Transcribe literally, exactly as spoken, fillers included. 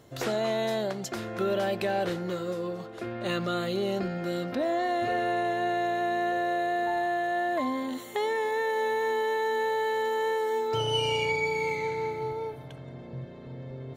planned, but I gotta know, am I in the band?